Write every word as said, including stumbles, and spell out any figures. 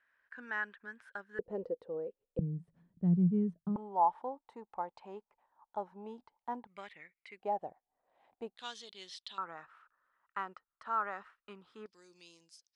commandments of the Pentateuch is that it is unlawful to partake of meat and butter together, because it is taref, and taref in Hebrew means